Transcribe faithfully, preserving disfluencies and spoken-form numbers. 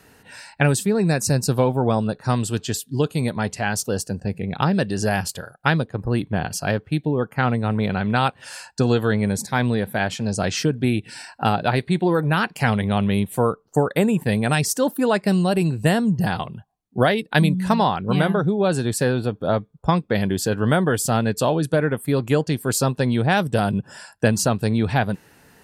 And I was feeling that sense of overwhelm that comes with just looking at my task list and thinking, I'm a disaster. I'm a complete mess. I have people who are counting on me and I'm not delivering in as timely a fashion as I should be. Uh, I have people who are not counting on me for, for anything, and I still feel like I'm letting them down. Right? I mean, mm-hmm. come on. Remember, yeah. who was it who said, it was a, a punk band who said, remember, son, it's always better to feel guilty for something you have done than something you haven't